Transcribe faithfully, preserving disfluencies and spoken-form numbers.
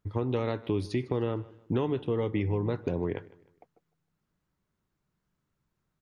امکان دارد دزدی کنم، نام تو را بی حرمت نمایم.